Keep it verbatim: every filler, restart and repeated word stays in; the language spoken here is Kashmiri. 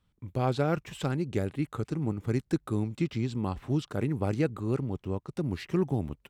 بازار چھ سانہِ گیلری خٲطرٕ منفرد تہٕ قیمتی چیز محفوظ کرٕنۍ واریاہ غیر متوقع تہٕ مشکل گوٚومت۔